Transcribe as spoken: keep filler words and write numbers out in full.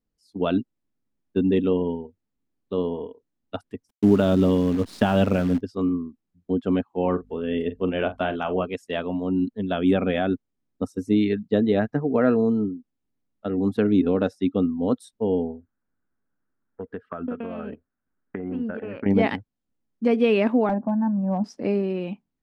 visual, donde lo, lo- las texturas, lo- los shaders realmente son mucho mejor. Podés poner hasta el agua que sea como en, en la vida real. No sé si ya llegaste a jugar algún, algún servidor así con mods o, o te falta Mm, todavía que sí, insta- lle- ya, experimentar. ya llegué a jugar con amigos. eh,